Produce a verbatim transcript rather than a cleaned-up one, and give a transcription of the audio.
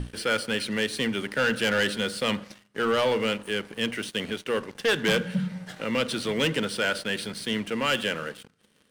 assassination may seem to the current generation as some irrelevant, if interesting, historical tidbit, uh, much as the Lincoln assassination seemed to my generation.